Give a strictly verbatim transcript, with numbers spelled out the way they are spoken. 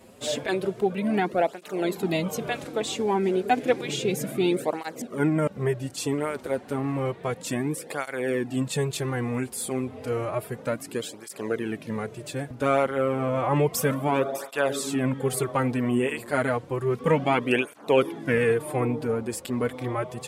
Și pentru public, nu neapărat pentru noi studenții, pentru că și oamenii ar trebui și ei să fie informați. În medicină tratăm pacienți care din ce în ce mai mult sunt afectați chiar și de schimbările climatice, dar am observat chiar și în cursul pandemiei, care a apărut probabil tot pe fond de schimbări climatice,